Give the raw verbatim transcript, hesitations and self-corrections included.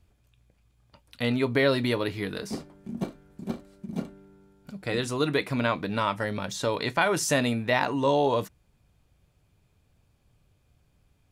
And you'll barely be able to hear this. Okay, there's a little bit coming out, but not very much. So if I was sending that low of